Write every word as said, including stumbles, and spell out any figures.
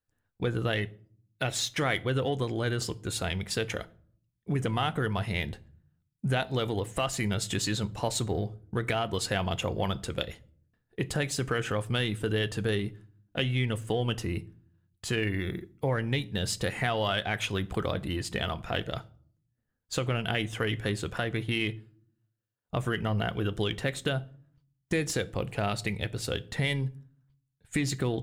whether they are straight, whether all the letters look the same, et cetera. With a marker in my hand, that level of fussiness just isn't possible regardless how much I want it to be. It takes the pressure off me for there to be a uniformity to, or a neatness to how I actually put ideas down on paper. So I've got an A three piece of paper here. I've written on that with a blue texter, Dead Set Podcasting episode ten, physical